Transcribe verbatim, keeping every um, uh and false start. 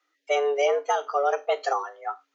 tendente al colore petrolio.